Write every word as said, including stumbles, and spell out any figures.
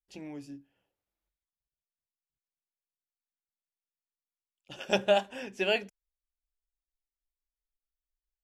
moi aussi. C'est vrai que